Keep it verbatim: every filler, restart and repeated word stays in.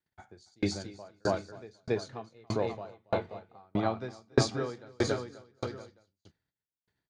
this season, but this this come April, you know, this this really does. Really does, really does